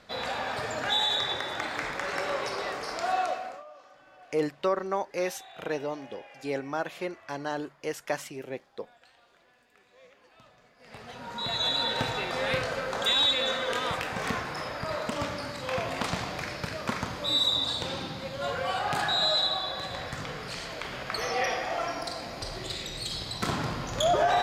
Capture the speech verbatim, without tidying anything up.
El torno es redondo y el margen anal es casi recto.